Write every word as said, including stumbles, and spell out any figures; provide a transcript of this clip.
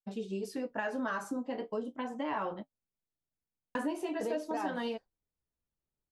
antes disso e o prazo máximo, que é depois do prazo ideal, né? Mas nem sempre as Três coisas funcionam prazos. aí.